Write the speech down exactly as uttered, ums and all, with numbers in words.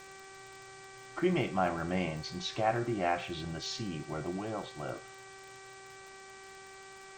Cremate my remains and scatter the ashes in the sea where the whales live.